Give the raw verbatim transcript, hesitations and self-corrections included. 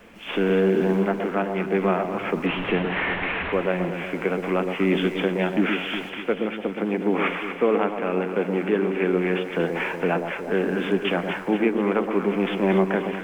Czy naturalnie była osobiście, składając gratulacje i życzenia? Już z pewnością to nie było sto lat, ale pewnie wielu, wielu jeszcze lat życia. W ubiegłym roku również miałem okazję